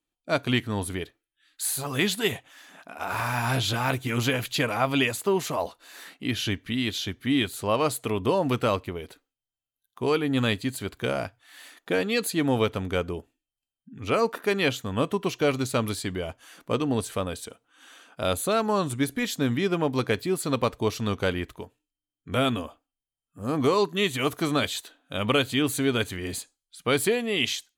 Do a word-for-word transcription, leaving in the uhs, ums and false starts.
— окликнул зверь. «Слышь ты, а Жаркий уже вчера в лес-то ушел». И шипит, шипит, слова с трудом выталкивает. Коли не найти цветка, конец ему в этом году. Жалко, конечно, но тут уж каждый сам за себя, подумалось Афанасию. А сам он с беспечным видом облокотился на подкошенную калитку. «Да ну! Голод не тетка, значит. Обратился, видать, весь. Спасение ищет».